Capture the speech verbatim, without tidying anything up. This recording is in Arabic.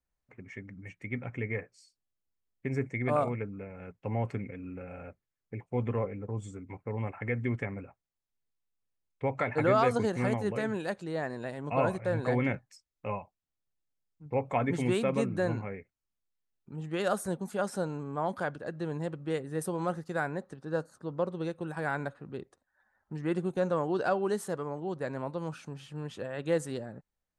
مش مش تجيب اكل جاهز. تنزل تجيب اه. الاول ال- الطماطم، ال- الخضره، الرز، المكرونه، الحاجات دي وتعملها. توقع اللي الحاجات هو دي قصدك هيكون في منها الحاجات اللي بتعمل اونلاين؟ الاكل، يعني لا، المكونات اللي اه، بتعمل الاكل. المكونات. اه. توقع دي في مش بعيد المستقبل جدا. نظامها ايه؟ مش بعيد اصلا يكون في اصلا مواقع بتقدم ان هي بتبيع زي سوبر ماركت كده على النت، بتقدر تطلب برضه بيجي كل حاجه عندك في البيت. مش بعيد يكون الكلام ده موجود او لسه هيبقى موجود، يعني الموضوع مش مش مش اعجازي يعني.